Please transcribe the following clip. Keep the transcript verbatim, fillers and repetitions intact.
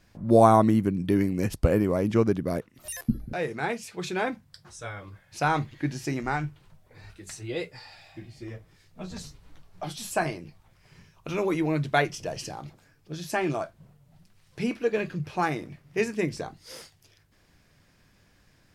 why I'm even doing this. But anyway, enjoy the debate. Hey, mate. What's your name? Sam. Sam. Good to see you, man. Good to see you. Good to see you. I was just, I was just saying, I don't know what you want to debate today, Sam. I was just saying, like, people are going to complain. Here's the thing, Sam.